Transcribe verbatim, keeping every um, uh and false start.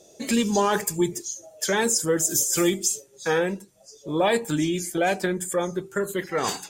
Lightly marked with transverse stripes and lightly flattened from the perfect round.